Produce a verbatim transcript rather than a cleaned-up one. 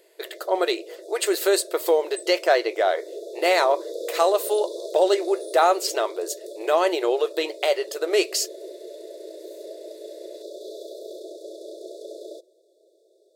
comedy, which was first performed a decade ago. Now, colourful Bollywood dance numbers, nine in all, have been added to the mix.